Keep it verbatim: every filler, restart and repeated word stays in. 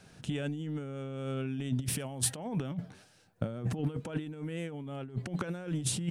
qui animent euh, les différents stands. Hein. Euh, pour ne pas les nommer, on a le Pont Canal ici